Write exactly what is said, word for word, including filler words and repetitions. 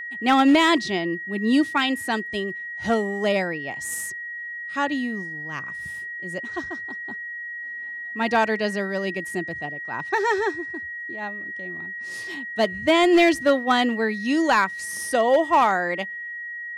Now imagine when you find something hilarious. How do you laugh? Is it, my daughter does a really good sympathetic laugh. Yeah, okay, Mom. But then there's the one where you laugh so hard